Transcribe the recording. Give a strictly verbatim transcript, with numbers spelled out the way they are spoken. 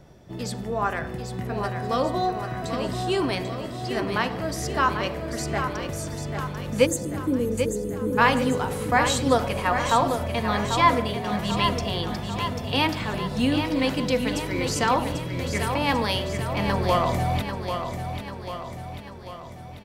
is water, is from water, the global to the human to the microscopic perspectives. This this provides you a fresh look at how health and longevity can be maintained, and how you can make a difference for yourself, your family, and the world.